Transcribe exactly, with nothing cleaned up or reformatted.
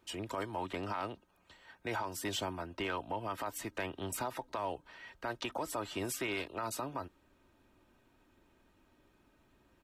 選舉冇影響。呢項線上民調冇辦法設定誤差幅度，但結果就顯示亞省民